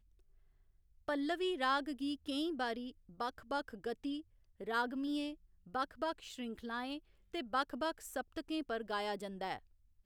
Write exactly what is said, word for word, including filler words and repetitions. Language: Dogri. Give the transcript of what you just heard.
पल्लवी राग गी केईं बारी बक्ख बक्ख गति, रागमियें, बक्ख बक्ख श्रृंखलाएं ते बक्ख बक्ख सप्तकें पर गाया जंदा ऐ।